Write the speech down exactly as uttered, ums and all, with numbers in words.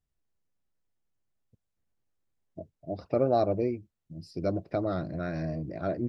اختار العربية، بس ده مجتمع انا.